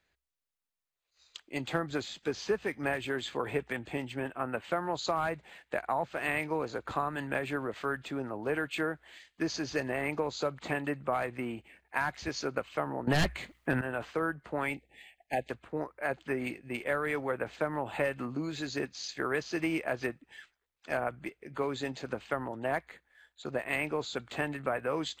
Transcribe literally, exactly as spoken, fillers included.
In terms of specific measures for hip impingement, on the femoral side, the alpha angle is a common measure referred to in the literature. This is an angle subtended by the axis of the femoral neck, and then a third point at the point at the the area where the femoral head loses its sphericity as it uh, goes into the femoral neck. So the angle subtended by those